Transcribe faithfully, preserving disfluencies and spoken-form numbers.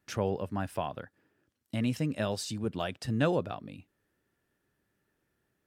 control of my father. Anything else you would like to know about me?"